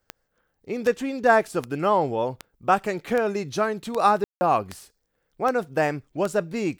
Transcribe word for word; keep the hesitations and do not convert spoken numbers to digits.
In the twin decks of the novel, Buck and Curly joined two other dogs. One of them was a big,